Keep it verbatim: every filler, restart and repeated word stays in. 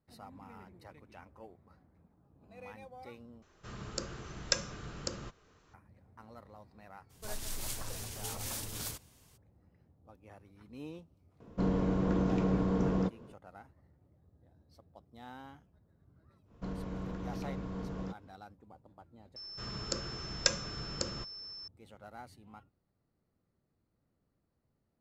sama jago cangkuk mancing angler laut merah. Pagi hari ini mancing saudara, ya, spotnya seperti biasa ini, spot andalan, cuma tempatnya aja. Oke saudara, simak